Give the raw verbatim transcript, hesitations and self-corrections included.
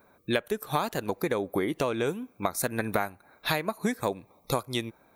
lập tức hóa thành một cái đầu quỷ to lớn, mặt xanh nanh vàng, hai mắt huyết hồng, thoạt nhìn